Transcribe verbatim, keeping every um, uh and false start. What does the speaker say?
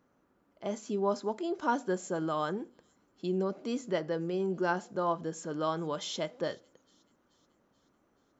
As he was walking past the salon, he noticed that the main glass door of the salon was shattered.